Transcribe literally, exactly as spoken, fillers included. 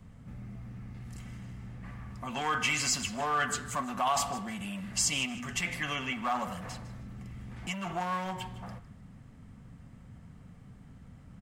Our Lord Jesus' words from the gospel reading seem particularly relevant. In the world,